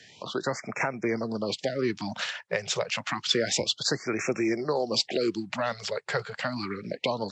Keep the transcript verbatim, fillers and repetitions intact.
which often can be among the most valuable intellectual property assets, particularly for the enormous global brands like Coca-Cola and McDonald's.